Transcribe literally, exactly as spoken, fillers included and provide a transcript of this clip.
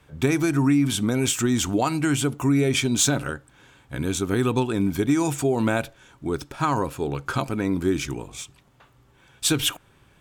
David Reeves Ministries Wonders of Creation Center, and is available in video format with powerful accompanying visuals. Subscribe.